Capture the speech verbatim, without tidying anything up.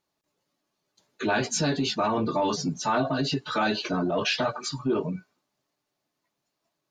Gleichzeitig waren draußen zahlreiche Treichler lautstark zu hören.